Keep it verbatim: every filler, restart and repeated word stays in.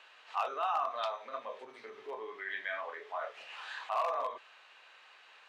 அதுதான் வந்து நம்ம புரிஞ்சுக்கிறதுக்கு ஒரு ஒரு எளிமையான வடிவமாக இருக்கும். அதாவது நம்ம